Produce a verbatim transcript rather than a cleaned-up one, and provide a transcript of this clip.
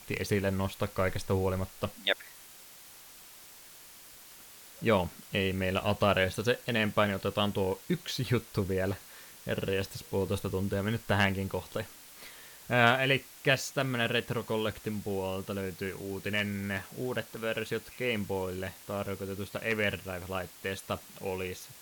esille nostaa kaikesta huolimatta. Jep. Joo, ei meillä Atareista se enempää, niin otetaan tuo yksi juttu vielä. Herreästäs puolitoista tuntia mennyt tähänkin kohtaan. Eli tämmönen Retro Collectin puolelta löytyy uutinen. Uudet versiot Game Boylle tarkoitetusta Everdrive-laitteesta olisi